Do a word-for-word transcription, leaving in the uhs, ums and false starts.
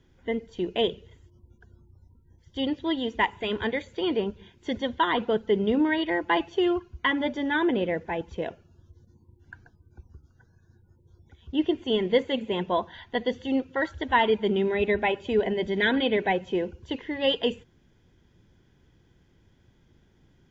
than two eighths. Students will use that same understanding to divide both the numerator by two and the denominator by two. You can see in this example that the student first divided the numerator by two and the denominator by two to create a